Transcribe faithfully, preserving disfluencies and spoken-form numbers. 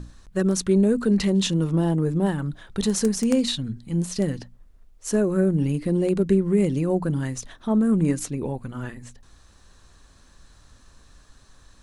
There must be no contention of man with man, but association instead. So only can labour be really organised, harmoniously organised.